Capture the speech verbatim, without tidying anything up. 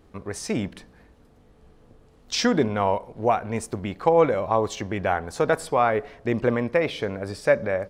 received shouldn't know what needs to be called or how it should be done. So that's why the implementation, as you said there,